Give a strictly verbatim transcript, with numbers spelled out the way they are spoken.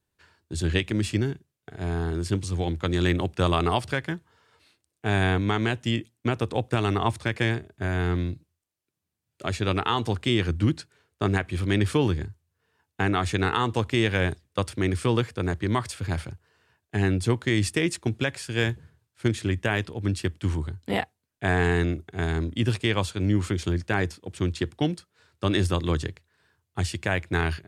Dus een rekenmachine. Uh, de simpelste vorm kan die alleen optellen en aftrekken. Uh, maar met, die, met dat optellen en aftrekken, um, als je dat een aantal keren doet, dan heb je vermenigvuldigen. En als je een aantal keren dat vermenigvuldigt, dan heb je machtsverheffen. En zo kun je steeds complexere functionaliteit op een chip toevoegen. Ja. En um, iedere keer als er een nieuwe functionaliteit op zo'n chip komt, dan is dat logic. Als je kijkt naar